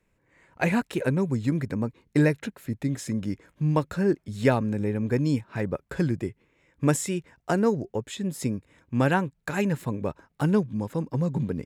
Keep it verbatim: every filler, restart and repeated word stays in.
ꯑꯩꯍꯥꯛꯀꯤ ꯑꯅꯧꯕ ꯌꯨꯝꯒꯤꯗꯃꯛ ꯏꯂꯦꯛꯇ꯭ꯔꯤꯛ ꯐꯤꯇꯤꯡꯁꯤꯡꯒꯤ ꯃꯈꯜ ꯌꯥꯝꯅ ꯂꯩꯔꯝꯒꯅꯤ ꯍꯥꯏꯕ ꯈꯜꯂꯨꯗꯦ ꯫ ꯃꯁꯤ ꯑꯅꯧꯕ ꯑꯣꯞꯁꯟꯁꯤꯡ ꯃꯔꯥꯡ ꯀꯥꯏꯅ ꯐꯪꯕ ꯑꯅꯧꯕ ꯃꯐꯝ ꯑꯃꯒꯨꯝꯕꯅꯤ ꯫